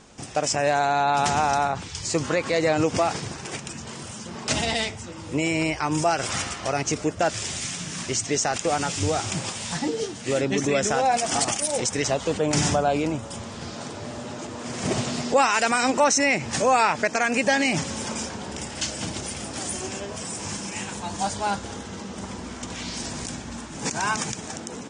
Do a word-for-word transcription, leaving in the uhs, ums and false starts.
Ntar saya subrek ya, jangan lupa. Subrek, subrek. Ini Ambar, orang Ciputat, istri satu anak dua, dua ribu dua puluh satu. Oh, istri satu pengen nambah lagi nih. Wah, ada Mang Engkos nih. Wah, veteran kita nih. Engkos mah. Bang.